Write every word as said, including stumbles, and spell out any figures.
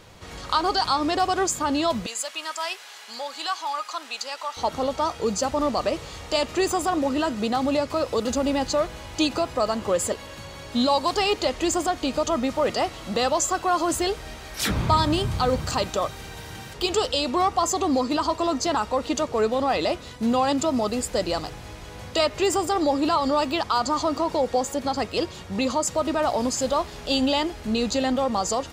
আনহাতে আহমেদাবাদৰ স্থানীয় বিজেপি নেতাই মহিলা সংৰক্ষণ বিধেয়কৰ সফলতা উদযাপনৰ বাবে তেত্ৰিশ হাজাৰ মহিলাক বিনামূলীয়াকৈ উদ্বোধনী মেচৰ টিকট প্ৰদান কৰিছিল লগতে এই তেত্ৰিশ হাজাৰ টিকটৰ বিপৰীতে ব্যৱস্থা কৰা হৈছিল পানী আৰু খাদ্যৰ কিন্তু এইবোৰৰ পাছতো মহিলাসকলক যেন আকৰ্ষিত কৰিব নোৱাৰিলে নৰেন্দ্ৰ মোদী ষ্টেডিয়ামে তেত্ৰিশ হাজাৰ মহিলা অনুৰাগীৰ আধা সংখ্যক উপস্থিত নাথাকিল বৃহস্পতিবাৰে অনুষ্ঠিত ইংলেণ্ড নিউজিলেণ্ডৰ মাজত